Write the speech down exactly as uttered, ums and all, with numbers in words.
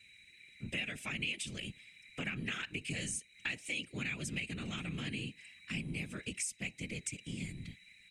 better financially, but I'm not, because I think when I was making a lot of money, I never expected it to end.